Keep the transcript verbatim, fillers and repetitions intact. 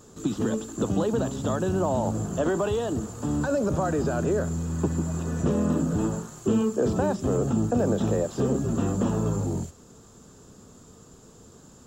Strips, the flavor that started it all. Everybody in. I think the party's out here. There's fast food, and then there's K F C.